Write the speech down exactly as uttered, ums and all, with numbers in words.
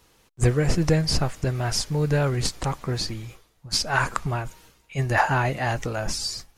The residence of the Masmuda aristocracy was Akhmat in the High Atlas.